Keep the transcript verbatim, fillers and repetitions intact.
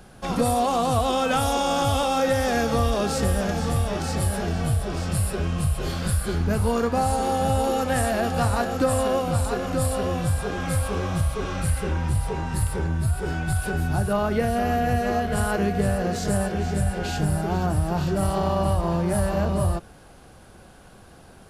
بالای باشه به قربان قدوس فدای نرگس شهلای